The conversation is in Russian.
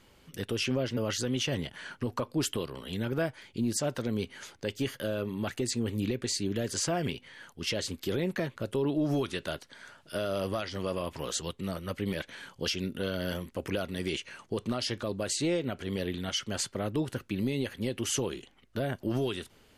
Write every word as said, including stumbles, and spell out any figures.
Это очень важно, ваше замечание. Но в какую сторону? Иногда инициаторами таких э, маркетинговых нелепостей являются сами участники рынка, которые уводят от э, важного вопроса. Вот, на, например, очень э, популярная вещь. Вот в нашей колбасе, например, или в наших мясопродуктах, пельменях нету сои. Да? Уводят.